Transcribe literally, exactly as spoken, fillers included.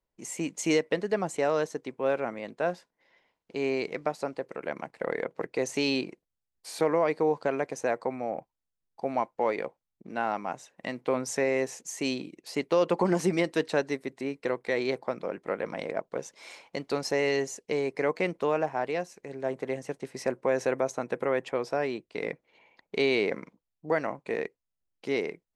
Y si, si dependes demasiado de ese tipo de herramientas, eh, es bastante problema, creo yo, porque sí, solo hay que buscar la que sea como, como apoyo, nada más. Entonces, si, si todo tu conocimiento es ChatGPT, creo que ahí es cuando el problema llega, pues. Entonces, eh, creo que en todas las áreas eh, la inteligencia artificial puede ser bastante provechosa y que, eh, bueno, que, que